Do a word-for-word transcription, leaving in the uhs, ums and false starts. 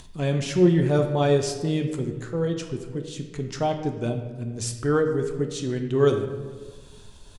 I am sure you have my esteem for the courage with which you contracted them and the spirit with which you endure them.